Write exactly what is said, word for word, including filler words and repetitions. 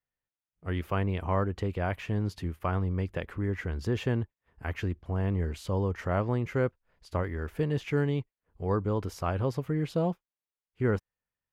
Are you finding it hard to take actions to finally make that career transition, actually plan your solo traveling trip, start your fitness journey, or build a side hustle for yourself? Here are